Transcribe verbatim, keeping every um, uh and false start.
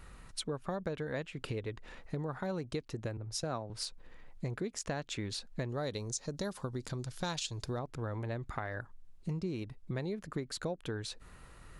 were far better educated and more highly gifted than themselves, and Greek statues and writings had therefore become the fashion throughout the Roman Empire. Indeed, many of the Greek sculptors